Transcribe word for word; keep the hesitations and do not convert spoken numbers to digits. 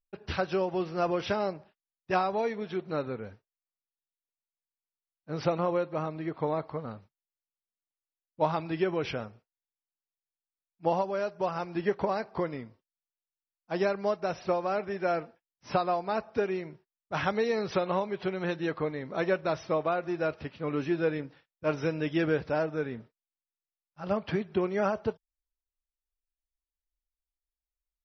تجاوز نباشن دعوایی وجود نداره. انسان ها باید به همدیگه کمک کنن، با همدیگه باشن. ماها باید با همدیگه کمک کنیم. اگر ما دستاوردی در سلامت داریم به همه انسان ها میتونیم هدیه کنیم. اگر دستاوردی در تکنولوژی داریم، در زندگی بهتر داریم. الان توی دنیا حتی